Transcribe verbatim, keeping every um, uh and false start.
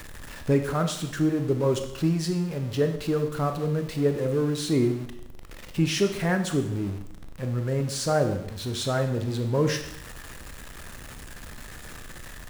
They constituted the most pleasing and genteel compliment he had ever received. He shook hands with me and remained silent as a sign that his emotion